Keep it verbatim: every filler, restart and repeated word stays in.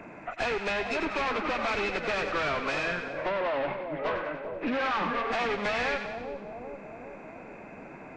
Hey, man, get us on to somebody in the background, man. Hold on. Yeah. Hey, man.